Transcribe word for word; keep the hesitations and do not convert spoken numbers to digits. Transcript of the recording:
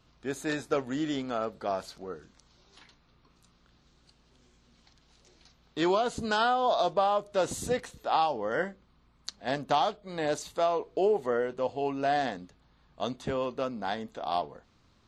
This is the reading of God's Word. It was now about the sixth hour, and darkness fell over the whole land until the ninth hour.